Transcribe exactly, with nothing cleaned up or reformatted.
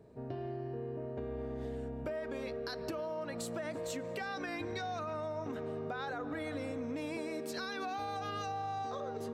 Baby, I don't expect you coming home, but I really need